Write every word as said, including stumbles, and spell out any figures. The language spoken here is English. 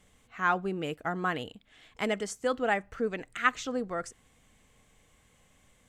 how we make our money. And if distilled what I've proven actually works,